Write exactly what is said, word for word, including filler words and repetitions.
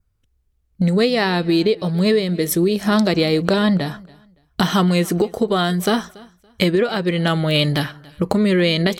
niwe yaabaire omwebembezi w'ihanga rya Uganda aha mwezi gw'okubanza ebiro abiri na mwenda rukumi rwenda